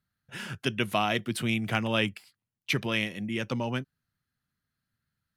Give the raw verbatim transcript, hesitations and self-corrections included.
the divide between kind of like triple A and indie at the moment.